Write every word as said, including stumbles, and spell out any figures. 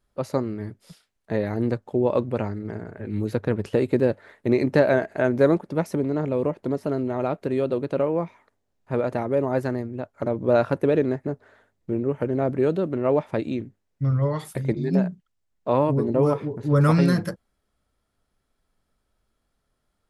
اصلا آه، عندك قوة أكبر عن آه، المذاكرة، بتلاقي كده. يعني أنت، أنا أنا زمان كنت بحسب إن أنا لو رحت مثلا لعبت رياضة وجيت أروح هبقى تعبان وعايز أنام. لا، أنا بقى أخدت بالي إن إحنا بنروح نلعب رياضة بنروح فايقين. بنروح لكننا فايقين. آه و- و- بنروح و- ونومنا صاحيين.